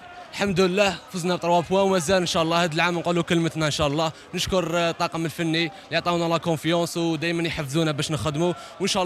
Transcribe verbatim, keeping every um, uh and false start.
الحمد لله فزنا بثلاثة بوان ومازال ان شاء الله هذا العام نقولوا كلمتنا ان شاء الله. نشكر الطاقم الفني اللي عطاونا لا كونفيونس ودائما يحفزونا باش نخدموا وان شاء الله